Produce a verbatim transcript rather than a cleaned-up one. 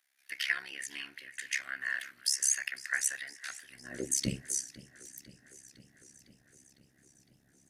The county is named after John Adams, the second president of the United States.